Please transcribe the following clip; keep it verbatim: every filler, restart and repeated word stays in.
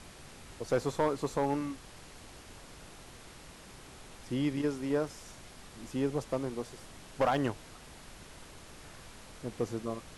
O sea, esos son, esos son, sí, diez días, sí es bastante, entonces, por año. Entonces no.